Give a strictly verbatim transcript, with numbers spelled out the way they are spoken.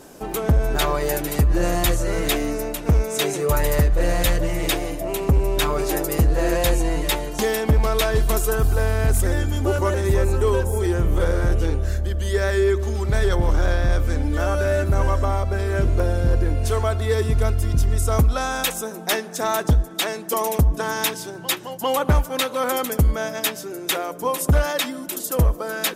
Now I am a blessing. Sissy, why you burning? Now I am a blessing. Give me my life as a blessing. Who for the end of who you virgin? B B I cool now you will heaven. Now then now I'm baby and burden. Show my dear you can teach me some lesson and charge and don't tension. My wife don't wanna go hurt me mentions. I posted you to show a bed.